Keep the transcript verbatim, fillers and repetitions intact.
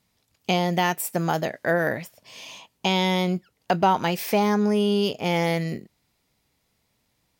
And that's the Mother Earth. And about my family and